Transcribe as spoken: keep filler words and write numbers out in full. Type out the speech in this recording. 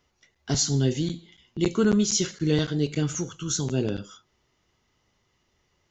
À son avis, l'économie circulaire n'est qu'un fourre-tout sans valeur.